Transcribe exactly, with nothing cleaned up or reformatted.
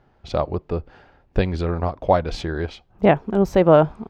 out with the things that are not quite as serious. Yeah, it'll save a